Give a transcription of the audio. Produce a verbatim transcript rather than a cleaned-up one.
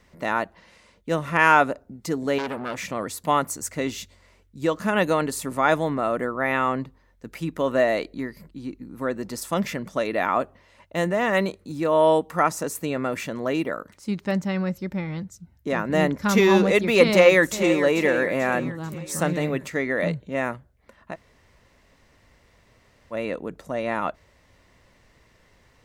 that you'll have delayed emotional responses because you'll kind of go into survival mode around the people that you're you, where the dysfunction played out, and then you'll process the emotion later. So you'd spend time with your parents. Yeah, and then two, it'd be kids. a day or two day later, or two, and or two, something later. would trigger it. Mm-hmm. Yeah, way it would play out.